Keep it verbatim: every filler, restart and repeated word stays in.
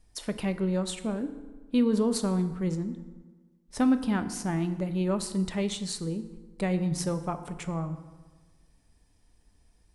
As for Cagliostro, he was also imprisoned, some accounts saying that he ostentatiously gave himself up for trial.